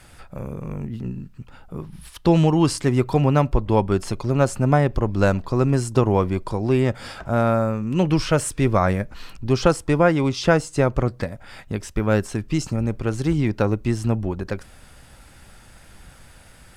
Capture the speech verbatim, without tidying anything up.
в тому руслі, в якому нам подобається, коли в нас немає проблем, коли ми здорові, коли ну, душа співає. Душа співає у щастя про те, як співається в пісні, вони прозріють, але пізно буде. Так